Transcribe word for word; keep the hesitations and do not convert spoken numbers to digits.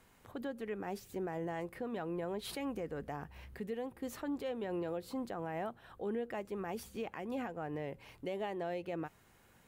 포도주를 마시지 말라는 그 명령은 실행되도다. 그들은 그 선지의 명령을 순종하여 오늘까지 마시지 아니하거늘 내가 너에게 마